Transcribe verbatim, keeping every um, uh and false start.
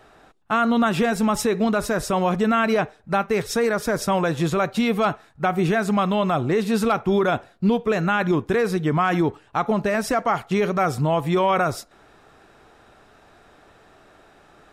A nonagésima segunda sessão ordinária da terceira sessão legislativa da vigésima nona legislatura, no plenário treze de maio, acontece a partir das nove horas.